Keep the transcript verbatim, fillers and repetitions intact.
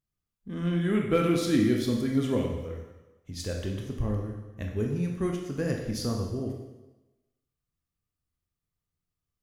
"You had better see if something is wrong with her." He stepped into the parlor, and when he approached the bed, he saw the wolf